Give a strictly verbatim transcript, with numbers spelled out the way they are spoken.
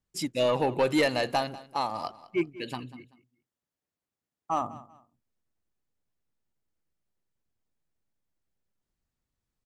己的火锅店来当啊电影的场景。啊，